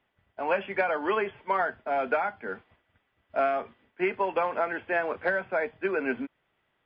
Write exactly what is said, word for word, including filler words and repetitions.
unless you got a really smart uh, doctor, uh, people don't understand what parasites do, and there's